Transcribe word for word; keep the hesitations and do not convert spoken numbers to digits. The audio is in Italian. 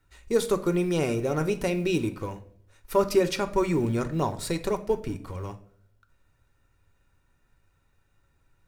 Io sto con i miei da una vita in bilico. Foti El Chapo Junior, no, sei troppo piccolo.